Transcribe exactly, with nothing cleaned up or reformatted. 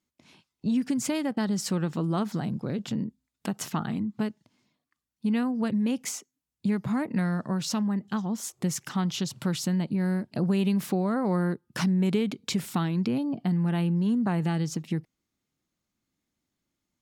You can say that that is sort of a love language, and that's fine. But, you know, what makes your partner or someone else, this conscious person that you're waiting for or committed to finding, and what I mean by that is if you're